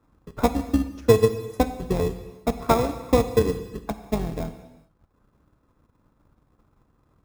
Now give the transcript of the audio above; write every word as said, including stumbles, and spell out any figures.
the publicly traded subsidiary of Power Corporation of Canada.